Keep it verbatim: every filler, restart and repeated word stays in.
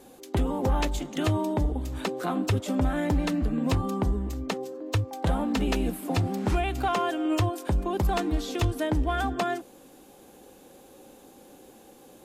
Do what you do, come put your mind in the mood. Don't be a fool. Break all the rules, put on your shoes and one one.